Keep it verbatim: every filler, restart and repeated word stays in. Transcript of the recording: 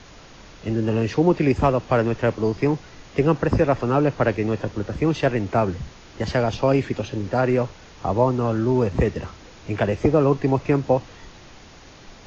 en donde los insumos utilizados para nuestra producción tengan precios razonables para que nuestra explotación sea rentable, ya sea gasoil, fitosanitarios, abonos, luz, etcétera, encarecidos en los últimos tiempos